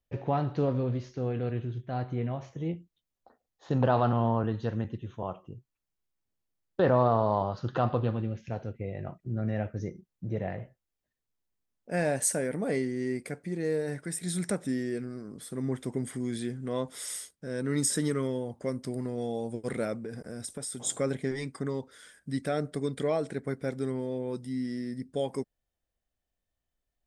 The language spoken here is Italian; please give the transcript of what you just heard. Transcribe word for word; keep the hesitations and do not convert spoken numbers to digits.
per quanto avevo visto i loro risultati e i nostri, sembravano leggermente più forti. Però sul campo abbiamo dimostrato che no, non era così, direi. Eh, sai, ormai capire questi risultati mm, sono molto confusi, no? Eh, non insegnano quanto uno vorrebbe. Eh, spesso squadre che vincono di tanto contro altre poi perdono di, di poco